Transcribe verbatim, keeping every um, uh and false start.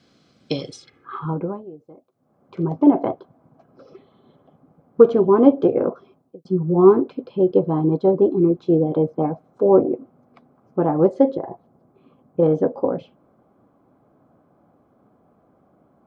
is how do I use it to my benefit? What you want to do is you want to take advantage of the energy that is there for you. What I would suggest is, of course,